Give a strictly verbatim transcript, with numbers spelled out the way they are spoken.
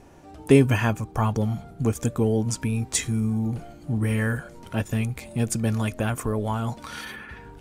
they have a problem with the golds being too rare, I think. It's been like that for a while.